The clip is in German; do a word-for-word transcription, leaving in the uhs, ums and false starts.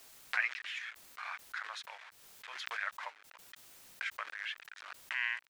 eigentlich kann das auch sonst woher kommen und eine spannende Geschichte sein. Mhm.